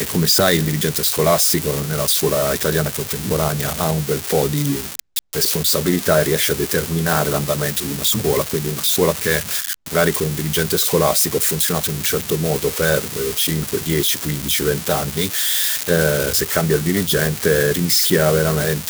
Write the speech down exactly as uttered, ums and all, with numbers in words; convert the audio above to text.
e come sai il dirigente scolastico nella scuola italiana contemporanea ha un bel po' di responsabilità e riesce a determinare l'andamento di una scuola, quindi una scuola che magari con un dirigente scolastico ha funzionato in un certo modo per cinque, dieci, quindici, venti anni, eh, se cambia il dirigente rischia veramente